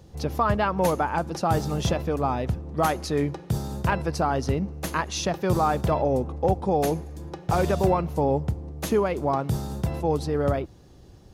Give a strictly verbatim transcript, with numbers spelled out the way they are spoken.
To find out more about advertising on Sheffield Live, write to advertising at sheffield live dot org or call oh one one four, two eight one, four oh eight.